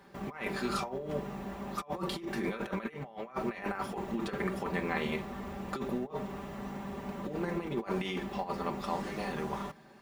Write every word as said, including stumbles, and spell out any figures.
ไม่คือเขาเขาก็คิดถึงแต่ไม่ได้มองว่าในอนาคตกูจะเป็นคนยังไงคือกูว่ากูแม่งไม่มีวันดีพอสำหรับเขาแน่ๆเลยว่ะ